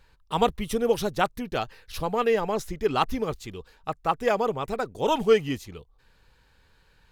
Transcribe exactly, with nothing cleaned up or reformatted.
আমার পিছনে বসা যাত্রীটা সমানে আমার সিটে লাথি মারছিল আর তাতে আমার মাথাটা গরম হয়ে গিয়েছিল।